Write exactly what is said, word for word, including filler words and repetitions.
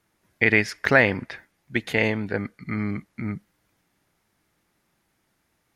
It is claimed became the m m